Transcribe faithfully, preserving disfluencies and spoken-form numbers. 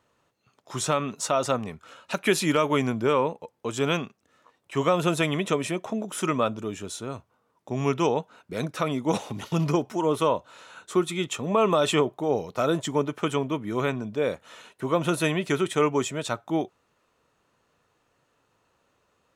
구삼사삼 님, 학교에서 일하고 있는데요. 어제는 교감 선생님이 점심에 콩국수를 만들어 주셨어요. 국물도 맹탕이고 면도 불어서 솔직히 정말 맛이 없고 다른 직원도 표정도 묘했는데 교감 선생님이 계속 저를 보시며 자꾸